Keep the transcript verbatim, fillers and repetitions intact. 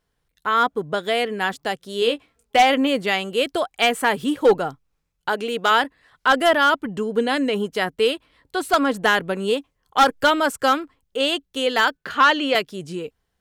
आप बगैर नाश्ता किए तैरने जाएंगे तो ऐसा ही होगा। अगली बार अगर आप डूबना नहीं चाहते तो समझदार बनिए और कम से कम एक केला खा लिया कीजिए।